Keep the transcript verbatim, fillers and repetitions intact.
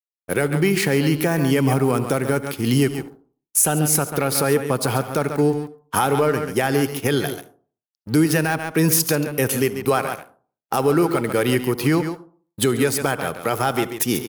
Rugby शैलीका नियमहरू अन्तर्गत खेलिएको सन् सत्र सय पचहत्तरको हार्वर्ड याले खेललाई दुईजना प्रिन्सटन एथलिटद्वारा अवलोकन गरिएको थियो जो यसबाट प्रभावित थिए।